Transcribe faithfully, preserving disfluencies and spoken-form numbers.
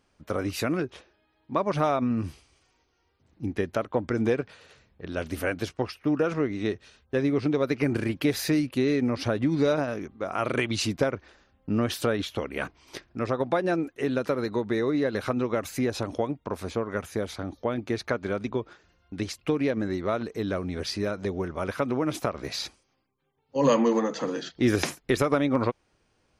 tradicional. Vamos a um, intentar comprender las diferentes posturas, porque ya digo, es un debate que enriquece y que nos ayuda a revisitar nuestra historia. Nos acompañan en la tarde COPE hoy Alejandro García San Juan, profesor García San Juan, que es catedrático de Historia Medieval en la Universidad de Huelva. Alejandro, buenas tardes. Hola, muy buenas tardes. Y está también con nosotros